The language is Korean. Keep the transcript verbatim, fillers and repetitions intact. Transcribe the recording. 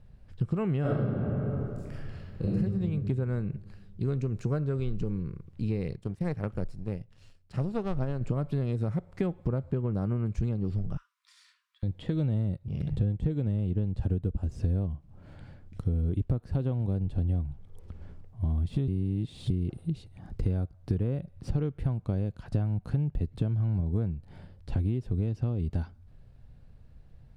자, 그러면 혜진 선생님께서는 이건 좀 주관적인 좀 이게 좀 생각이 다를 것 같은데 자소서가 과연 종합전형에서 합격 불합격을 나누는 중요한 요소인가? 저는 최근에 예. 저는 최근에 이런 자료도 봤어요. 그 입학사정관 전형 어, 시, 시, 시, 대학들의 서류평가의 가장 큰 배점 항목은 자기소개서이다.